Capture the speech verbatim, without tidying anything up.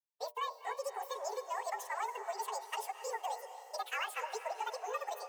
রেস্তোরাঁয় প্রতিটি কোর্সের নির্বিঘ্ন এবং সময় মতন পরিবেশনে আমি সত্যিই মুগ্ধ হয়েছি। এটা খাওয়ার সামগ্রিক অভিজ্ঞতাকে উন্নত করেছে।